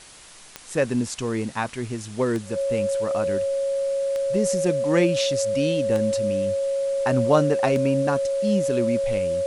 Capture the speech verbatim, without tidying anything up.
said the Nestorian after his words of thanks were uttered. "This is a gracious deed done to me, and one that I may not easily repay.